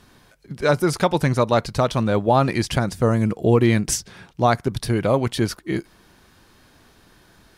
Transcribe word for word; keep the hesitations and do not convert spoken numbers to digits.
There's a couple of things I'd like to touch on there. One is transferring an audience like the Betoota, which is... It,